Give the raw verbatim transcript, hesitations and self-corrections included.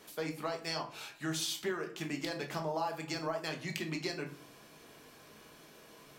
faith right now. Your spirit can begin to come alive again right now. You can begin to